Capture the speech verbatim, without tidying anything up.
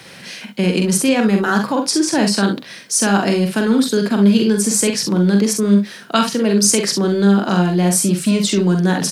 øh, investere med meget kort tidshorisont, så øh, for nogens vedkommende helt ned til seks måneder. Det er sådan ofte mellem seks måneder og lad os sige fireogtyve måneder, altså